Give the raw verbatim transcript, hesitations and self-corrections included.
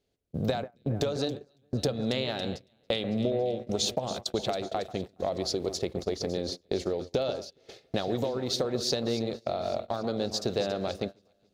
that doesn't demand a moral response, which I, I think obviously what's taking place in is, Israel does. Now, we've already started sending uh, armaments to them. I think